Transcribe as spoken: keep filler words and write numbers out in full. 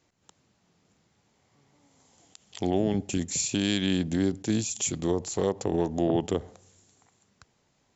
лунтик серии две тысячи двадцатого года